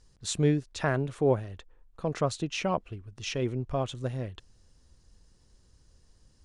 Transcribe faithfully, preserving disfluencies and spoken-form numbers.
The smooth, tanned forehead contrasted sharply with the shaven part of the head.